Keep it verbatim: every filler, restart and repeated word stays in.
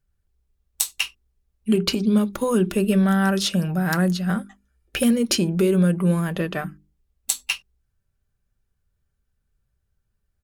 Jotich ma pol pege mar chieng' baraja, pia ni tich bedo maduong' adada.